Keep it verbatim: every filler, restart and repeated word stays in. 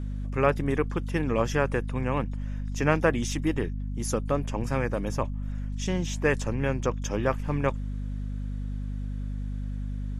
블라디미르 푸틴 러시아 대통령은 지난달 이십일일 있었던 정상회담에서 신시대 전면적 전략협력